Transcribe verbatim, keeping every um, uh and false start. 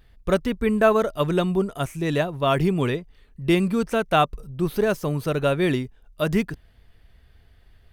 प्रतिपिंडावर अवलंबून असलेल्या वाढीमुळे डेंग्यूचा ताप दुसऱ्या संसर्गावेळी अधिक